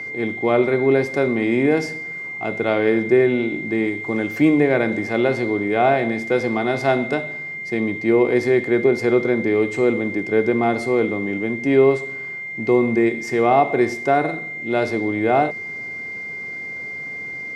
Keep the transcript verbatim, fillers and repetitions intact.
el cual regula estas medidas a través del, de, con el fin de garantizar la seguridad en esta Semana Santa. Se emitió ese decreto del cero treinta y ocho del veintitrés de marzo del dos mil veintidós, donde se va a prestar la seguridad